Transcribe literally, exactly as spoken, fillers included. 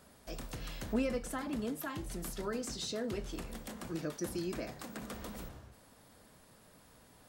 We have exciting insights and stories to share with you. We hope to see you there.